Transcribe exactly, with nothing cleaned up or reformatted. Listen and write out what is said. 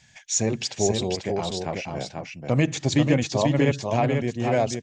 Selbstvorsorge austauschen werden. Damit das Video nicht zu lang wird, teilen wir jeweils